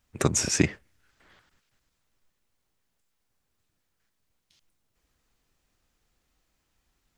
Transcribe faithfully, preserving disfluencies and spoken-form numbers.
Entonces sí.